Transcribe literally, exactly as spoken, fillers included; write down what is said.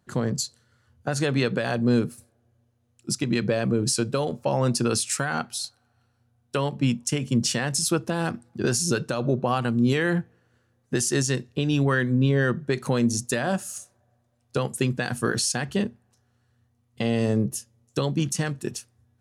coins. That's going to be a bad move. This could be a bad move. So don't fall into those traps. Don't be taking chances with that. This is a double bottom year. This isn't anywhere near Bitcoin's death. Don't think that for a second. And don't be tempted.